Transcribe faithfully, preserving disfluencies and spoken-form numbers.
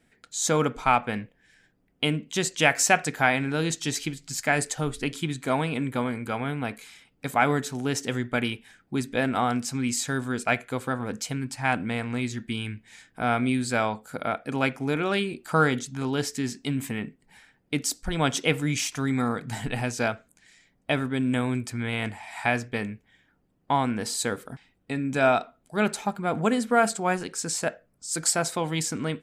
Soda Poppin', and just Jacksepticeye, and the list just keeps, Disguised Toast, it keeps going and going and going. Like, if I were to list everybody who has been on some of these servers, I could go forever. But Tim the Tatman, Laserbeam, uh, Muselk, uh, like, literally, Courage, the list is infinite. It's pretty much every streamer that has uh, ever been known to man has been on this server. And uh, we're going to talk about what is Rust, why is it success- successful recently.